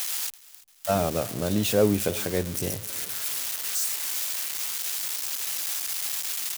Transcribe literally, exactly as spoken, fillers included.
لا لا، ماليش قوي في الحاجات دي يعني.